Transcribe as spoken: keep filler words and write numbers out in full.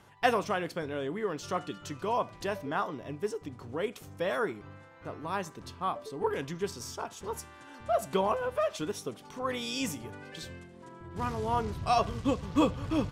As I was trying to explain earlier, we were instructed to go up Death Mountain and visit the Great Fairy that lies at the top. So we're gonna do just as such. So let's let's go on an adventure. This looks pretty easy. Just run along. Oh, oh, oh, oh.